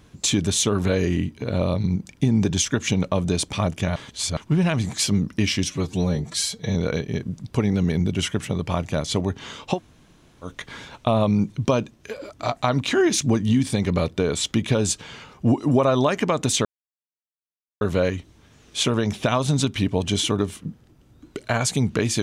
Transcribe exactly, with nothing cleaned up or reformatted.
to the survey um, in the description of this podcast. So we've been having some issues with links and uh, putting them in the description of the podcast. So we're hoping to work. Um, but uh, I'm curious what you think about this, because w- what I like about the survey, surveying thousands of people, just sort of asking basic